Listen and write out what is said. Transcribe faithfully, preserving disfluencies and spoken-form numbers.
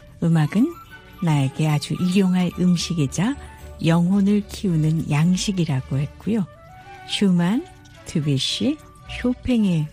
음악은 나에게 아주 일용할 음식이자 영혼을 키우는 양식이라고 했고요. 슈만, 드뷔시, 쇼팽의